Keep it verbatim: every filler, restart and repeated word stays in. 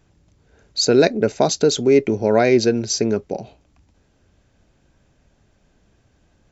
select the fastest way to Horizon Singapore